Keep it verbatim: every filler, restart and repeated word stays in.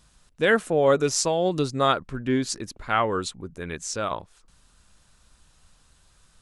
Therefore, the soul does not produce its powers within itself.